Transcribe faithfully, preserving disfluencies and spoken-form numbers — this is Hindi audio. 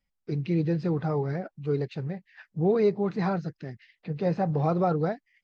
इनकी रीजन से उठा हुआ है जो इलेक्शन में, वो एक वोट से हार सकता है, क्योंकि ऐसा बहुत बार हुआ है